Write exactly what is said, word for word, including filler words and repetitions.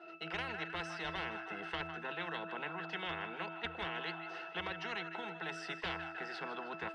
I grandi passi avanti fatti dall'Europa nell'ultimo anno e quali le maggiori complessità che si sono dovute